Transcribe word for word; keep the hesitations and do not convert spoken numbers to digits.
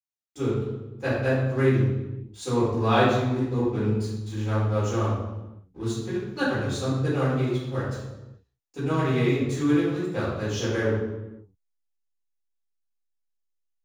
Good. That that radio, so obligingly opened to Jean Valjean, was a bit of cleverness on Thénardier's part. Thénardier intuitively felt that Javert